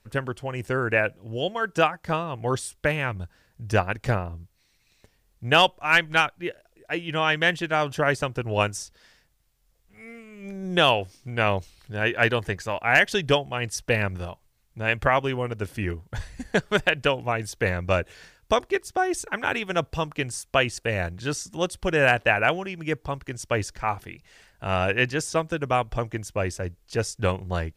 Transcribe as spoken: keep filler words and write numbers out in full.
September twenty-third at walmart dot com or spam dot com. Nope, I'm not. I, you know, I mentioned I'll try something once. No, no, I, I don't think so. I actually don't mind spam, though. I'm probably one of the few that don't mind spam, but pumpkin spice, I'm not even a pumpkin spice fan. Just let's put it at that. I won't even get pumpkin spice coffee. Uh, it's just something about pumpkin spice I just don't like.